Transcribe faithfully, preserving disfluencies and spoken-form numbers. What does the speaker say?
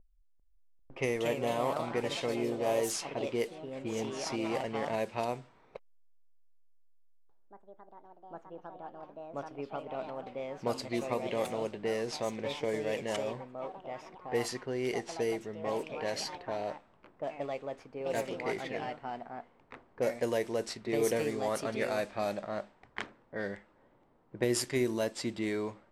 Okay, right now I'm going to show you guys how to get V N C on your iPod. Most of you probably don't know what it is. Most of you probably don't know what it is. Most of you probably don't know what it is, so I'm going to show you right now. Basically, it's a remote desktop It like lets you do whatever you want on your iPod. It like lets you do whatever you want on your iPod. Or it basically lets you do